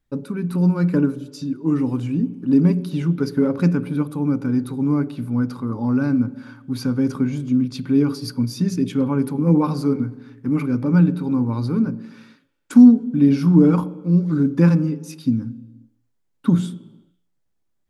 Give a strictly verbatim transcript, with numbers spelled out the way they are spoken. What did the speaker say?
À tous les tournois Call of Duty aujourd'hui, les mecs qui jouent, parce que après tu as plusieurs tournois, tu as les tournois qui vont être en LAN, où ça va être juste du multiplayer six contre six, et tu vas avoir les tournois Warzone. Et moi je regarde pas mal les tournois Warzone. Tous les joueurs ont le dernier skin. Tous.